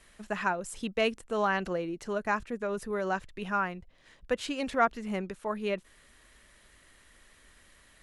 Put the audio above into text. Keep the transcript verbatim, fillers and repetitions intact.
of the house, he begged the landlady to look after those who were left behind, but she interrupted him before he had